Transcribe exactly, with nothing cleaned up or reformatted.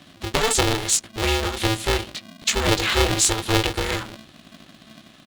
Basilisk ran off in fright, trying to hide himself underground.